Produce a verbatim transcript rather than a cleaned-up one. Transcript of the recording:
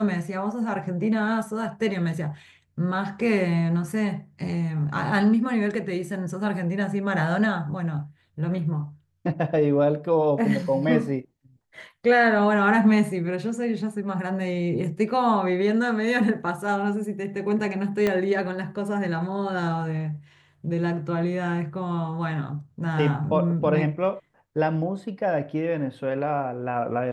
me decía, vos sos de Argentina, ah, sos de Estéreo, me decía, más que, no sé, eh, a- al mismo nivel que te dicen, sos de Argentina, así Maradona, bueno, lo mismo. Igual como, como con Messi. Claro, bueno, ahora es Messi, pero yo soy, yo soy más grande y estoy como viviendo medio en el pasado. No sé si te diste cuenta que no estoy al día con las cosas de la moda o de, de la actualidad. Es como, bueno, Sí, nada, por, mm, por me, ejemplo, la música de aquí de Venezuela, la, la